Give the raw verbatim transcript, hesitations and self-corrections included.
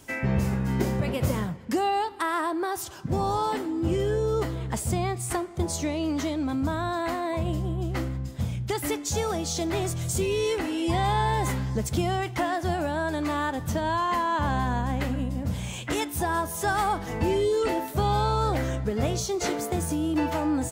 Break it down. Girl, I must warn you, I sense something strange in my mind. The situation is serious, let's cure it cause we're running out of time. It's all so beautiful, relationships they seem from the